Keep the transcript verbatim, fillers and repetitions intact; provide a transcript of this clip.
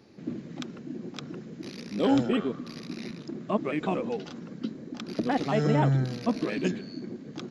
No vehicle. Upgrade cargo hold. Flashlight layout. Upgrade engine.